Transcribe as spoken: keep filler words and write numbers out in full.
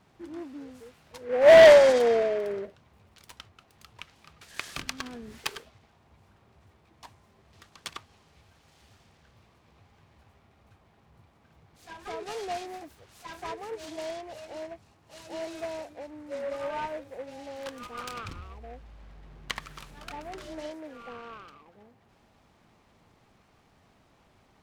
Whoa. Someone's name is someone's name in in the in the world is named God. Someone's name is God.